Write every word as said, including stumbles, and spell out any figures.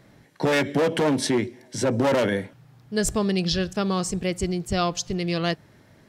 koje potomci zaborave. Na spomenik žrtvama, osim predsjednice opštine Violete